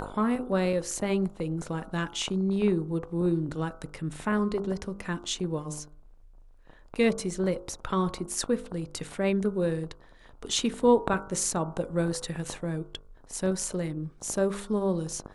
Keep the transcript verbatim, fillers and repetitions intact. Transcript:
quiet way of saying things like that she knew would wound like the confounded little cat she was. Gertie's lips parted swiftly to frame the word, but she fought back the sob that rose to her throat, so slim, so flawless,